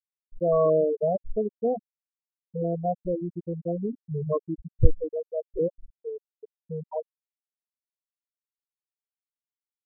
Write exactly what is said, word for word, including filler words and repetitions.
So that's pretty cool. And that's what we've been doing. We hope you can take a look at this.